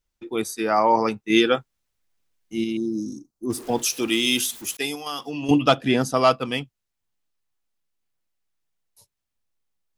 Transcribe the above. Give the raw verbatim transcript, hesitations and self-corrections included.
conhecer a orla inteira e os pontos turísticos. Tem uma, um mundo da criança lá também.